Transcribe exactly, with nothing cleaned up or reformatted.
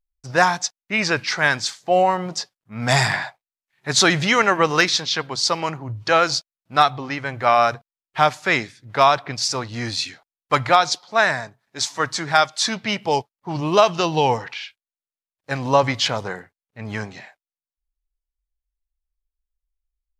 that he's a transformed man. And so if you're in a relationship with someone who does not believe in God, have faith. God can still use you. But God's plan is for to have two people who love the Lord and love each other in union.